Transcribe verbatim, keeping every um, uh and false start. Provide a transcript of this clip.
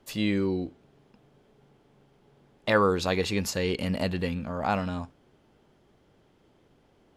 few errors, I guess you can say, in editing, or I don't know.